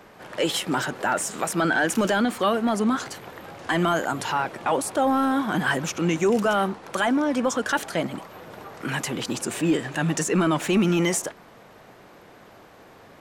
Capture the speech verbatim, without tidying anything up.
Ich mache das, was man als moderne Frau immer so macht. Einmal am Tag Ausdauer, eine halbe Stunde Yoga, dreimal die Woche Krafttraining. Natürlich nicht so viel, damit es immer noch feminin ist.